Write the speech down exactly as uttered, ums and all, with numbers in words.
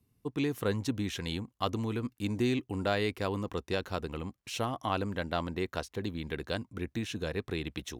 യൂറോപ്പിലെ ഫ്രഞ്ച് ഭീഷണിയും അതുമൂലം ഇന്ത്യയിൽ ഉണ്ടായേക്കാവുന്ന പ്രത്യാഘാതങ്ങളും ഷാ ആലം രണ്ടാമന്റെ കസ്റ്റഡി വീണ്ടെടുക്കാൻ ബ്രിട്ടീഷുകാരെ പ്രേരിപ്പിച്ചു.